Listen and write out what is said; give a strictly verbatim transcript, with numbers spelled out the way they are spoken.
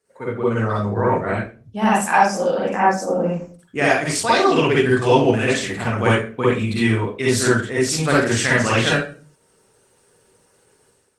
equip women around the world, right? Yes, absolutely, absolutely. Yeah, explain a little bit your global ministry, kind of what, what you do. Is there, it seems like there's translation.